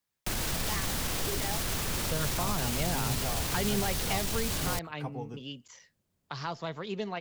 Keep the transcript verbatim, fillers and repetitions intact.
you know? They're fun, yeah. I mean, like, every time I meet a housewife, or even like